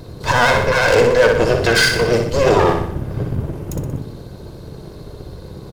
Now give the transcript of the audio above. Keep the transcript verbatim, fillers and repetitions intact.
Partner in der britischen Regierung.